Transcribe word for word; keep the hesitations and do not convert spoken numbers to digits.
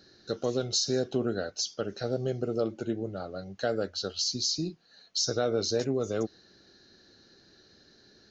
que poden ser atorgats per cada membre del tribunal en cada exercici serà de zero a deu.